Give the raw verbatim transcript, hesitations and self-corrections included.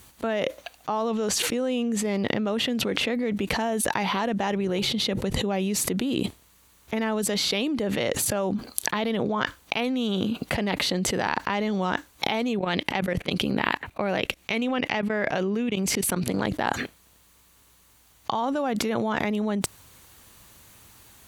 but all of those feelings and emotions were triggered because I had a bad relationship with who I used to be. And I was ashamed of it. So I didn't want any connection to that. I didn't want anyone ever thinking that, or like anyone ever alluding to something like that. Although I didn't want anyone